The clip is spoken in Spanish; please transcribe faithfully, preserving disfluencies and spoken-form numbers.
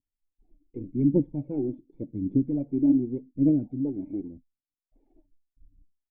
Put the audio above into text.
En tiempos pasados se pensó que la pirámide era la tumba de Remo.